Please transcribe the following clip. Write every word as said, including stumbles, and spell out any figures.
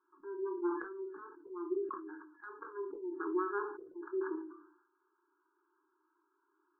Bellos botánicos y agrícolas, altamente desigualadas y difíciles.